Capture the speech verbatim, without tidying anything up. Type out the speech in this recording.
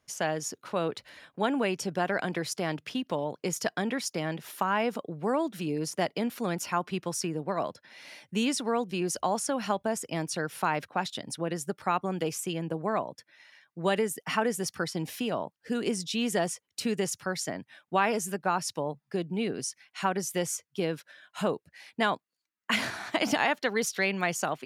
says, quote, "One way to better understand people is to understand five worldviews that influence how people see the world. These worldviews also help us answer five questions. What is the problem they see in the world? What is, how does this person feel? Who is Jesus to this person? Why is the gospel good news? How does this give hope?" Now, I have to restrain myself.